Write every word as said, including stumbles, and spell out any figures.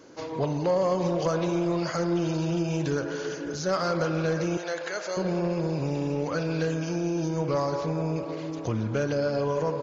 والله غني حميد زعم الذين كفروا أن لن يبعثوا قل بلى ورب